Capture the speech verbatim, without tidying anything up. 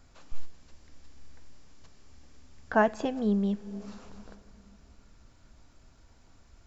катя мими